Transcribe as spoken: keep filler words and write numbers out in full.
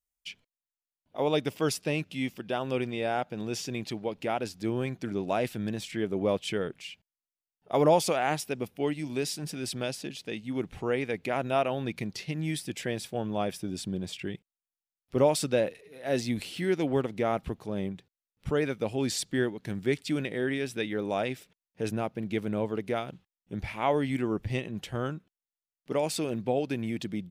I would like to first thank you for downloading the app and listening to what God is doing through the life and ministry of the Well Church. I would also ask that before you listen to this message, that you would pray that God not only continues to transform lives through this ministry, but also that as you hear the word of God proclaimed, pray that the Holy Spirit will convict you in areas that your life has not been given over to God, empower you to repent and turn, but also embolden you to be